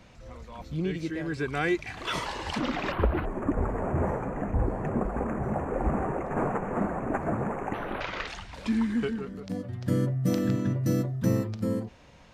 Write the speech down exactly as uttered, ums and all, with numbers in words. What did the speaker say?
That was awesome. You need Big to get streamers down. At night. Dude.